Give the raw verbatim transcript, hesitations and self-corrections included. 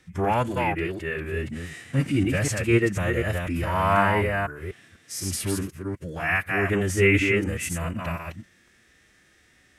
broadly that uh, might be investigated by the F B I or some sort of black organization that's not... not